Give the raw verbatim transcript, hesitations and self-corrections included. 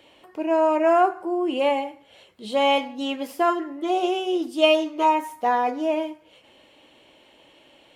prorokuje, że nim sądny dzień nastanie,